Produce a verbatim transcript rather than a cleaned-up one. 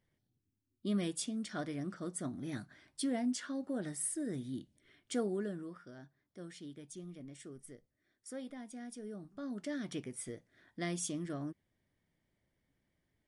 因为清朝的人口总量居然超过了四亿，这无论如何都是一个惊人的数字，所以大家就用爆炸这个词来形容